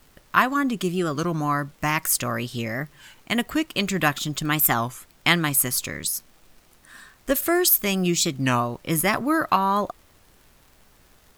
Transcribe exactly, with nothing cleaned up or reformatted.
I wanted to give you a little more backstory here and a quick introduction to myself and my sisters. The first thing you should know is that we're all